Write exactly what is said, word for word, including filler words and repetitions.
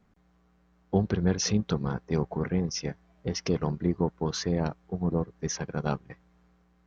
Un primer síntoma de ocurrencia es que el ombligo posea un olor desagradable.